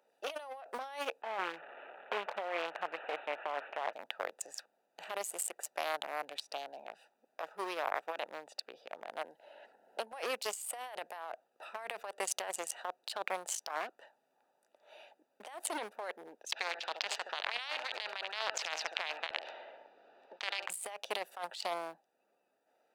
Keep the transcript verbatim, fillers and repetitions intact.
You know what my um, inquiry and conversation I thought was driving towards is how does this expand our understanding of, of who we are, of what it means to be human? And, and what you just said about part of what this does is help children stop. That's an important spiritual discipline. I mean, I had written in my notes when I was preparing that, that executive function